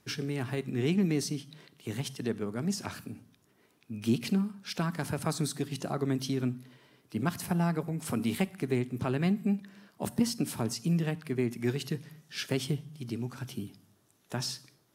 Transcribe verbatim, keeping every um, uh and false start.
Mehrheiten regelmäßig die Rechte der Bürger missachten. Gegner starker Verfassungsgerichte argumentieren, die Machtverlagerung von direkt gewählten Parlamenten auf bestenfalls indirekt gewählte Gerichte schwäche die Demokratie. Das